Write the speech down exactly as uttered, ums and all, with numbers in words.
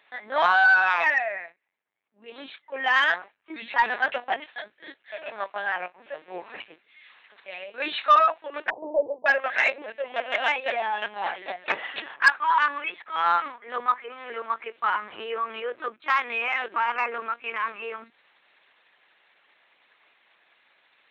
Ano? Wish ko lang, hindi sana matapalis ang mga pangarap ko sa buhay. Okay? Wish ko, pumunta ko para makain mo itong mga kaya nga yan. Ako, ang wish ko, lumaki-lumaki pa ang iyong YouTube channel para lumaki na ang iyong